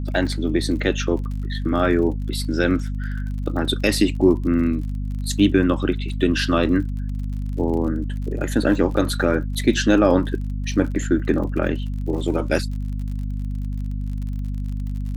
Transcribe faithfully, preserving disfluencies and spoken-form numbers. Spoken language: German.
einzeln so ein bisschen Ketchup, ein bisschen Mayo, ein bisschen Senf. Dann halt so Essiggurken, Zwiebeln noch richtig dünn schneiden. Und ja, ich finde es eigentlich auch ganz geil. Es geht schneller und schmeckt gefühlt genau gleich oder sogar besser.